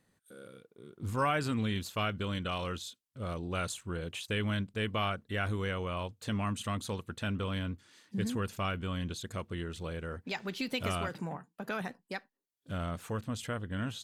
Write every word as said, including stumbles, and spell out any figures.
uh, Verizon leaves five billion dollars uh, less rich. They went, they bought Yahoo A O L. Tim Armstrong sold it for ten billion dollars. Mm-hmm. It's worth five billion dollars just a couple years later. Yeah, which you think is uh, worth more, but go ahead. Yep. Uh, fourth most trafficked internet